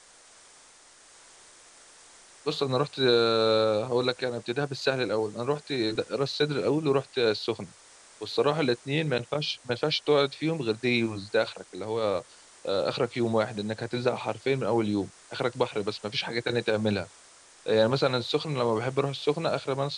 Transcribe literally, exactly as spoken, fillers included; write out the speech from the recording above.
بص انا رحت، آه، هقول لك انا ابتديها بالسهل الاول. انا رحت د- راس سدر الاول ورحت السخنه. والصراحه الاثنين ما ينفعش ما ينفعش تقعد فيهم غير دي يوز، ده اخرك اللي هو آه، اخرك يوم واحد، انك هتزهق حرفيا من اول يوم. اخرك بحر بس ما فيش حاجه تانية تعملها. يعني مثلا السخنه لما بحب اروح السخنه اخر